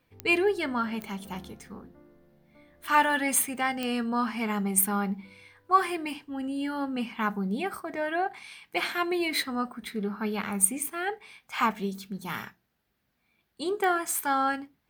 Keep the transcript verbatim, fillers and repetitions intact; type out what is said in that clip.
به روی ماه تک تکتون. فرا رسیدن ماه رمضان، ماه مهمونی و مهربونی خدا رو به همه شما کوچولوهای عزیزم تبریک میگم. این داستان